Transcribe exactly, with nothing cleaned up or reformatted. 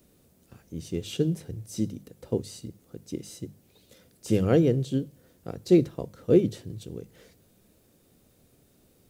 啊一些深层机理的透析和解析。简而言之啊，这套可以称之为